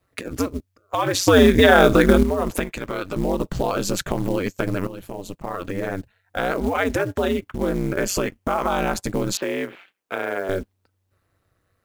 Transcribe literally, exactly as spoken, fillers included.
Honestly, yeah, like, the more I'm thinking about it, the more the plot is this convoluted thing that really falls apart at the end. Uh, what I did like when it's like Batman has to go and save uh,